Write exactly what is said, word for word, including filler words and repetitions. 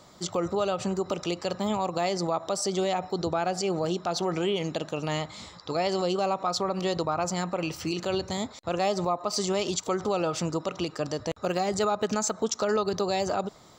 Equal to वाले option के ऊपर क्लिक करते हैं और गाइज़ वापस से जो है आपको दोबारा से वही पासवर्ड री एंटर करना है। तो गाइज़ वही वाला पासवर्ड हम जो है दोबारा से यहाँ पर फिल कर लेते हैं और गाइज़ वापस से जो है इक्वल टू वाले ऑप्शन के ऊपर क्लिक कर देते हैं। और गाइज़ जब आप इतना सब कुछ कर लोगे तो गाइज़ अब